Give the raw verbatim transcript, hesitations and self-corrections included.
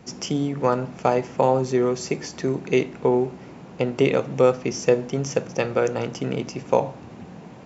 T one five four Zero six two eight O and Date of birth IS seventeen September nineteen eighty four